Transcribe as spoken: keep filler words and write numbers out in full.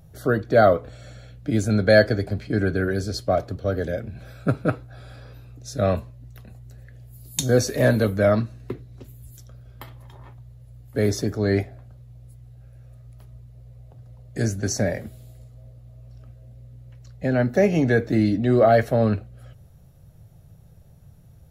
freaked out because in the back of the computer there is a spot to plug it in. So this end of them basically is the same. And I'm thinking that the new iPhone